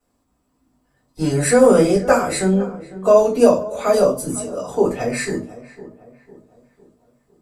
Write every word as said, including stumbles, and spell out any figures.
引申为大声高调夸耀自己的后台势力。